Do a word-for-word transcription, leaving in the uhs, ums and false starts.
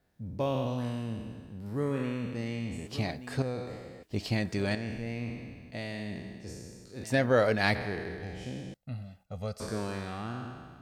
bawling, ruining things. They can't cook, they can't do anything, and just, it's never an accurate depiction mm-hmm. of what's going on.